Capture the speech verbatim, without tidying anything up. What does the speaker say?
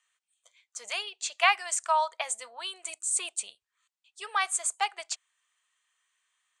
Today, Chicago is called as the Windy City. You might suspect that